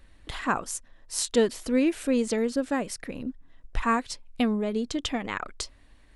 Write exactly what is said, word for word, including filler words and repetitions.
house stood three freezers of ice cream, packed and ready to turn out.